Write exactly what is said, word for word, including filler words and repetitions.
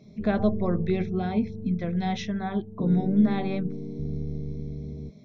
Clasificado por BirdLife International como un área